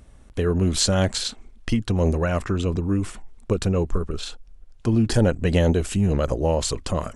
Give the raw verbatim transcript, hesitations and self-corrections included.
They removed sacks, peeked among the rafters of the roof, but to no purpose. The lieutenant began to fume at the loss of time.